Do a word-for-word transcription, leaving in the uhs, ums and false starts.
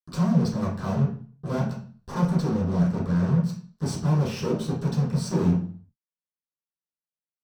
Time has now come that, profiting in life abounds, the Spanish ships of put to sea.